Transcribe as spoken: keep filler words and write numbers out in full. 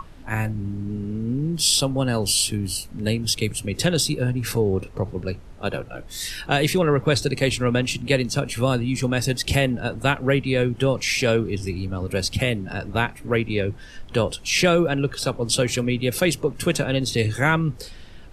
and someone else whose name escapes me. Tennessee Ernie Ford, probably. I don't know. Uh, if you want to request dedication or a mention, get in touch via the usual methods. Ken at that radio dot show is the email address. Ken at that radio dot show. And look us up on social media, Facebook, Twitter and Instagram.